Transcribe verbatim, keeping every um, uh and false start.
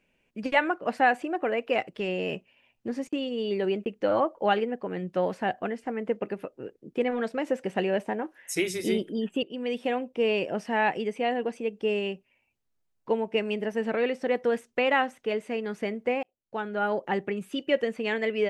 Y ya, me ac- o sea, sí me acordé que, que, no sé si lo vi en TikTok o alguien me comentó, o sea, honestamente, porque fue- tiene unos meses que salió esta, ¿no? Sí, sí, Y, sí. y sí, y me dijeron que, o sea, y decía algo así de que como que mientras desarrolla la historia tú esperas que él sea inocente cuando au- al principio te enseñaron el video